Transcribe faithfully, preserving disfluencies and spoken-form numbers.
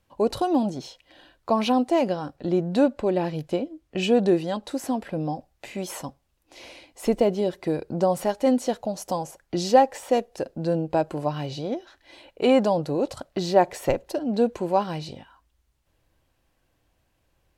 Autrement dit, quand j'intègre les deux polarités, je deviens tout simplement puissant. C'est-à-dire que dans certaines circonstances, j'accepte de ne pas pouvoir agir et dans d'autres, j'accepte de pouvoir agir.